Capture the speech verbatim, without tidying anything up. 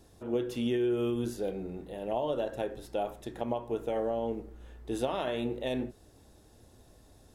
what to use and, and all of that type of stuff to come up with our own design. And